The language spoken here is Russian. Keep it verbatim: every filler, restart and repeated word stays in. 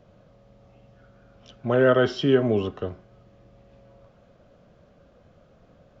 моя россия музыка